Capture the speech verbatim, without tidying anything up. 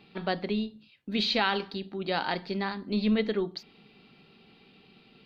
बद्री विशाल की पूजा अर्चना नियमित रूप से